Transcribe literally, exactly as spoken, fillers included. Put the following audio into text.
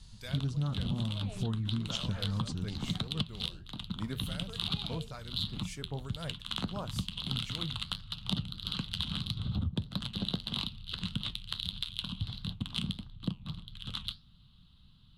Dad he was not long before he reached the houses. Triller door. Need it fast? Most items can ship overnight. Plus, enjoy.